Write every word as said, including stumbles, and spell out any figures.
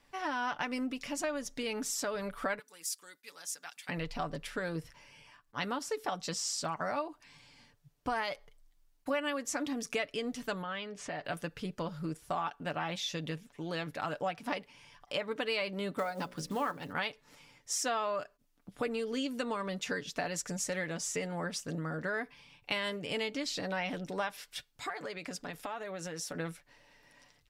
Yeah, I mean, because I was being so incredibly scrupulous about trying to tell the truth, I mostly felt just sorrow. But when I would sometimes get into the mindset of the people who thought that I should have lived, other, like if I, everybody I knew growing up was Mormon, right? So when you leave the Mormon church, that is considered a sin worse than murder. And in addition, I had left partly because my father was a sort of